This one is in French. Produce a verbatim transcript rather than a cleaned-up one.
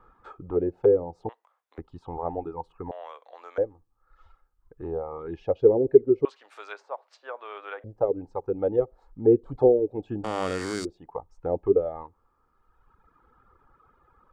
de l'effet à un son, qui sont vraiment des instruments euh, en eux-mêmes. Et, euh, et je cherchais vraiment quelque chose qui me faisait sortir de, de la guitare d'une certaine manière, mais tout en continuant à la jouer aussi, quoi. C'était un peu la...